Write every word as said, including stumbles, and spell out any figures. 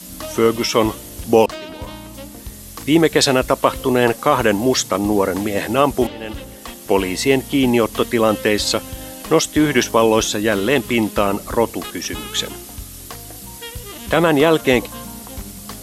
Ferguson, Baltimore. Viime kesänä tapahtuneen kahden mustan nuoren miehen ampuminen poliisien kiinniottotilanteissa nosti Yhdysvalloissa jälleen pintaan rotukysymyksen. Tämän jälkeen